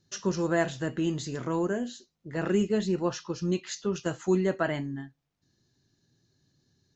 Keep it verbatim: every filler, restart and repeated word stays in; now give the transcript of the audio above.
boscos oberts de pins i roures, garrigues i boscos mixtos de fulla perenne.